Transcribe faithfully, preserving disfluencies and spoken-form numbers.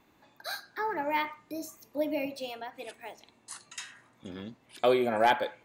I want to wrap this blueberry jam up in a present. Mm-hmm. Oh, you're going to wrap it?